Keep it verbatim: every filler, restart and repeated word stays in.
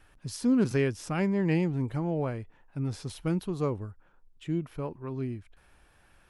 As soon as they had signed their names and come away, and the suspense was over, Jude felt relieved.